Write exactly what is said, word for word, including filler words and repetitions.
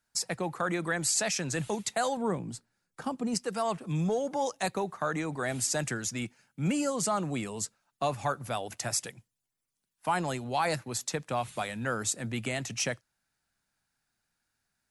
echocardiogram sessions in hotel rooms. Companies developed mobile echocardiogram centers, the Meals on Wheels of heart valve testing. Finally, Wyeth was tipped off by a nurse and began to check